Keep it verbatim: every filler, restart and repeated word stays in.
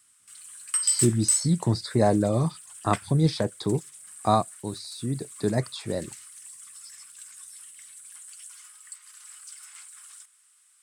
Celui-ci construit alors un premier château à au sud de l'actuel.